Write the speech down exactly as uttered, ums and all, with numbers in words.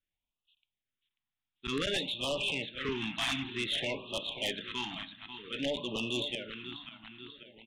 The Linux version is proven binds these shortcuts by default, but not the Windows version.